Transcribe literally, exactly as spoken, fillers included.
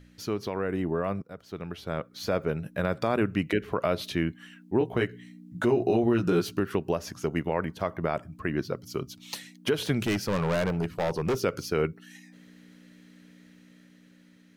episodes already. We're on episode number seven, and I thought it would be good for us to, real quick, go over the spiritual blessings that we've already talked about in previous episodes, just in case someone randomly falls on this episode.